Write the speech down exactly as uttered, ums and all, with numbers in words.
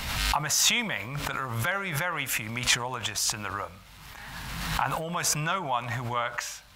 I'm assuming that there are very, very few meteorologists in the room, and almost no one who works